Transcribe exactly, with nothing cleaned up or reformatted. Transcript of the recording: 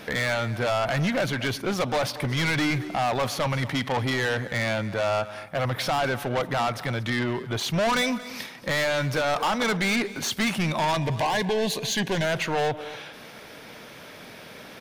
And uh, and you guys are just, this is a blessed community. I uh, love so many people here, and uh, and I'm excited for what God's going to do this morning. And uh, I'm going to be speaking on the Bible's supernatural